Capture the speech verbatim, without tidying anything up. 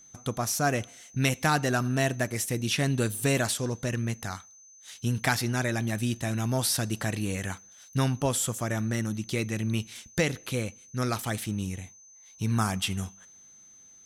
fatto passare metà della merda che stai dicendo è vera solo per metà. Incasinare la mia vita è una mossa di carriera. Non posso fare a meno di chiedermi perché non la fai finire. Immagino